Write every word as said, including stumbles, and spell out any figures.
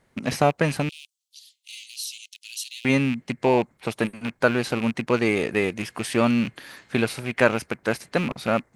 Estaba pensando si te parecería bien, tipo, sostener tal vez algún tipo de, de discusión filosófica respecto a este tema. O sea,